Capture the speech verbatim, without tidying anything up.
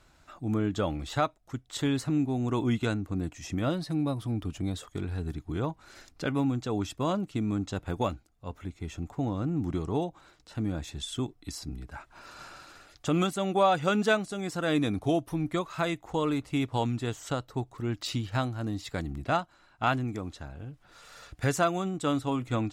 우물정 샵 구칠삼공으로 의견 보내주시면 생방송 도중에 소개를 해드리고요. 짧은 문자 오십 원, 긴 문자 백 원, 어플리케이션 콩은 무료로 참여하실 수 있습니다. 전문성과 현장성이 살아있는 고품격 하이 퀄리티 범죄 수사 토크를 지향하는 시간입니다. 아는 경찰. 배상훈 전 서울경찰